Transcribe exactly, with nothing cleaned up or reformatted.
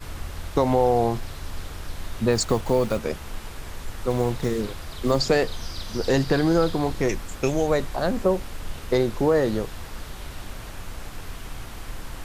como, descocótate, como que, no sé, el término es como que tú mueves tanto el cuello